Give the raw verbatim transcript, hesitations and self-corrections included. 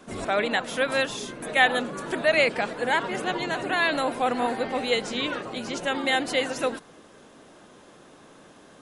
Paulina Przybysz z Karlem Fryderyka. Rap jest dla mnie naturalną formą wypowiedzi i gdzieś tam miałam dzisiaj zresztą